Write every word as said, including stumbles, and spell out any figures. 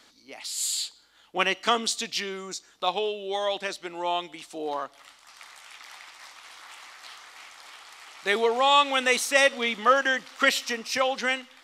Yes. When it comes to Jews, the whole world has been wrong before. They were wrong when they said we murdered Christian children.